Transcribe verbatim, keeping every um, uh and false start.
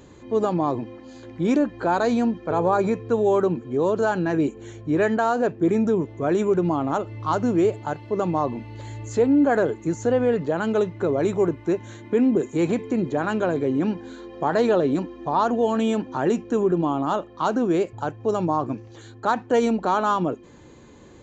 அற்புதமாகும். இரு கரையும் பிரவாகித்து ஓடும் யோர்தான் நதி இரண்டாக பிரிந்து வழிவிடுமானால் அதுவே அற்புதமாகும். செங்கடல் இஸ்ரவேல் ஜனங்களுக்கு வழி கொடுத்து பின்பு எகிப்தின் ஜனங்களையும் படைகளையும் பார்வோனையும் அழித்து விடுமானால் அதுவே அற்புதமாகும். காற்றையும் காணாமல்